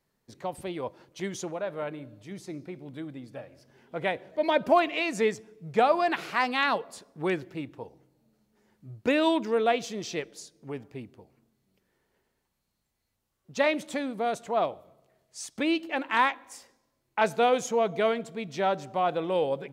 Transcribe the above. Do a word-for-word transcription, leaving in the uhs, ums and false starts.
coffee or juice or whatever any juicing people do these days. Okay, but my point is, is go and hang out with people. Build relationships with people. James two, verse twelve. Speak and act as those who are going to be judged by the law, that